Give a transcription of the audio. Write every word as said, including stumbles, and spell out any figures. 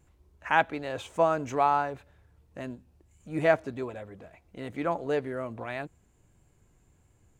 happiness, fun, drive, then you have to do it every day. And if you don't live your own brand,